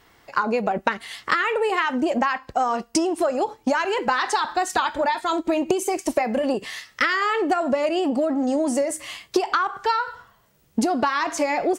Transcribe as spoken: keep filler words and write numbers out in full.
आगे बढ़ पाए। And we have that team for you. यार ये बैच आपका स्टार्ट हो रहा है from twenty sixth February and the very good news is कि आपका जो बैच है उस